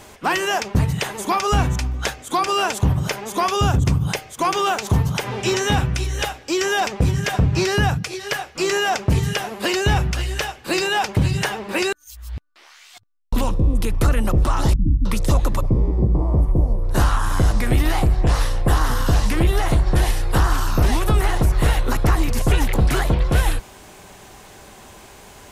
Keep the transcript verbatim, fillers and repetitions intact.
Light it up. Squabble up. Squabble up. Squabble up. Squabble up. Eat it up. Eat it up. Eat it up. Eat it up. Eat it up. Eat it up. Eat it up. Clean it up. Clean it up. Clean it up. Clean it up. Clean it up. Look, get put in a box. Be talk about. Ah, give me that. Ah, give me that. Ah, move them hands like I need to see you play.